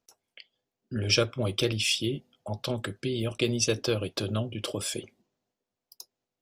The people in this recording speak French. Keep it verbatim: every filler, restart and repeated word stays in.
Le Japon est qualifié en tant que pays organisateur et tenant du trophée.